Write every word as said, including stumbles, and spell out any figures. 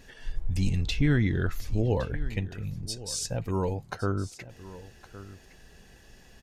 The interior floor contains several curved